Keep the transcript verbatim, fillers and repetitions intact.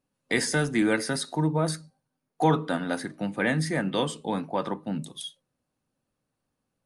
Estas diversas curvas cortan la circunferencia en dos o en cuatro puntos.